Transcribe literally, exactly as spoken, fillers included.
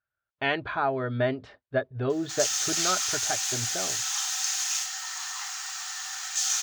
and power meant that those that could not protect themselves